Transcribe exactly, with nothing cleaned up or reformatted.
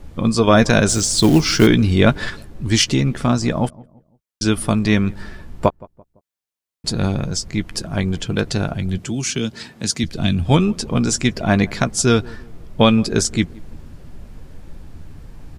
und so weiter. Es ist so schön hier. Wir stehen quasi auf diese von dem Bau. Und, äh, es gibt eigene Toilette, eigene Dusche, es gibt einen Hund und es gibt eine Katze und es gibt